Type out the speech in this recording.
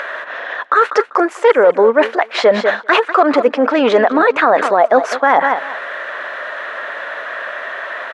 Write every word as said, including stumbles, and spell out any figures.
After considerable reflection, I have come to the conclusion that my talents lie elsewhere.